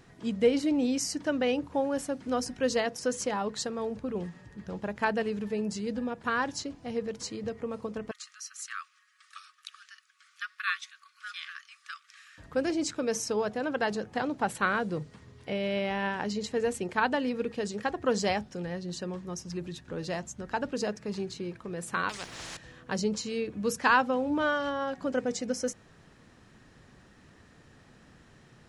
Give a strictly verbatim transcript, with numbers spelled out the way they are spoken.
E desde o início também com esse nosso projeto social que chama Um por Um. Então, para cada livro vendido, uma parte é revertida para uma contrapartida social. Na prática, como é? Então, quando a gente começou, até na verdade, até ano passado, é, a gente fazia assim, cada livro que a gente, cada projeto, né, a gente chama os nossos livros de projetos, então, cada projeto que a gente começava, a gente buscava uma contrapartida social.